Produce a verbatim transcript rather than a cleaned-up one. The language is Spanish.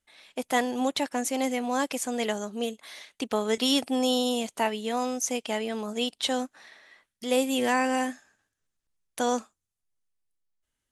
Están muchas canciones de moda que son de los dos mil, tipo Britney, está Beyoncé, que habíamos dicho, Lady Gaga, todo.